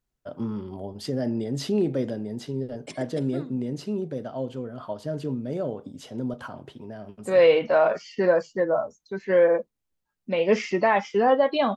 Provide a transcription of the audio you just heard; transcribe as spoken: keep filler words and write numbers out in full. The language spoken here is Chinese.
嗯，我们现在年轻一辈的年轻人，哎、这年年轻一辈的澳洲人好像就没有以前那么躺平那样子。对的，是的，是的，就是每个时代时代在变